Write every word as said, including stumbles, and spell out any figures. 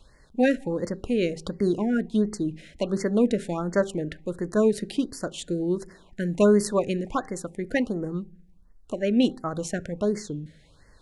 Wherefore it appears to be our duty that we should notify our judgment both to those who keep such schools and those who are in the practice of frequenting them, that they meet our disapprobation.